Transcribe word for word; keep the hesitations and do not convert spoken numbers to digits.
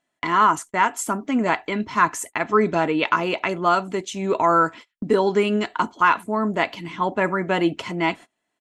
ask. That's something that impacts everybody. I, I love that you are building a platform that can help everybody connect